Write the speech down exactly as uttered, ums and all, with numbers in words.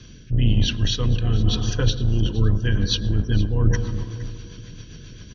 These were sometimes festivals or events within larger groups.